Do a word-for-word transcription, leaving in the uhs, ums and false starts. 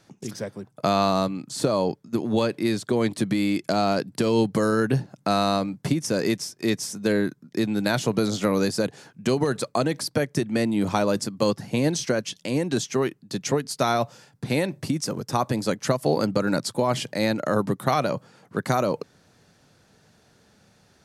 Exactly. Um, so the, what is going to be uh, Doughbird um, pizza? It's it's there in the National Business Journal. They said Doughbird's unexpected menu highlights both hand stretched and Detroit Detroit style pan pizza with toppings like truffle and butternut squash and herb ricotta. Ricotta.